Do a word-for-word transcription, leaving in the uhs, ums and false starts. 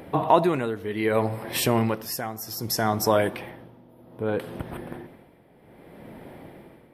I'll do another video showing what the sound system sounds like, but